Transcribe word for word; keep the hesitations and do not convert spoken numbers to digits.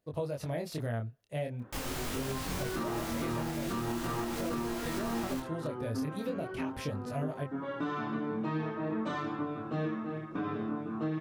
will post that to my Instagram, and it was like, so there's a lot of tools like this, and even like captions. I don't know.